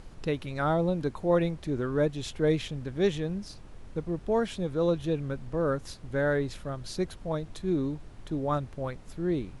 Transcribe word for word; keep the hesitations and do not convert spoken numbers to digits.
Taking Ireland according to the registration divisions, the proportion of illegitimate births varies from six point two to one point three.